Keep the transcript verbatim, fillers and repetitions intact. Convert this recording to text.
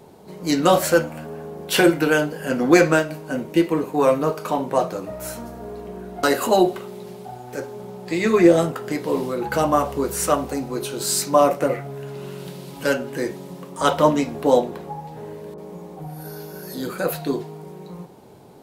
innocent children and women and people who are not combatants. I hope that you young people will come up with something which is smarter than the atomic bomb. You have to